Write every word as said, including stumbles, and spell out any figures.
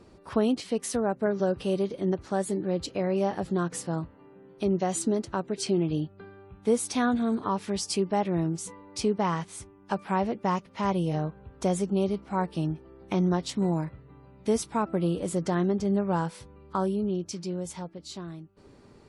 Quaint fixer-upper located in the Pleasant Ridge area of Knoxville. Investment opportunity. This townhome offers two bedrooms, two baths, a private back patio, designated parking, and much more. This property is a diamond in the rough, all you need to do is help it shine.